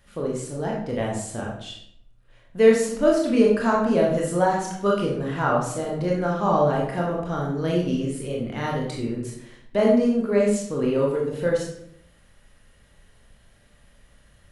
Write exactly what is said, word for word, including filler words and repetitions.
fully selected as such. There's supposed to be a copy of his last book in the house, and in the hall I come upon ladies in attitudes, bending gracefully over the first